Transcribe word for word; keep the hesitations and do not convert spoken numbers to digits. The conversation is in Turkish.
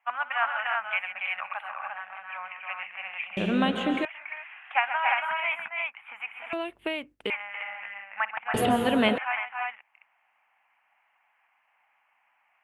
Bana biraz biraz gelinmekle o kadar önemli bir rol verildiğini düşünüyorum ben çünkü kendi ailesine fiziksel olarak ve e, manipülasyonları mental